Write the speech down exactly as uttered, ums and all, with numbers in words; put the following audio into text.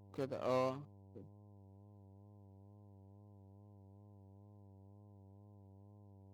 كده اه